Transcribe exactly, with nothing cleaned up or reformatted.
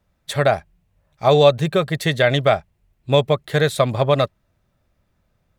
ଛଡ଼ା, ଆଉ ଅଧିକ କିଛି ଜାଣିବା, ମୋ ପକ୍ଷରେ ସମ୍ଭବ ନ ।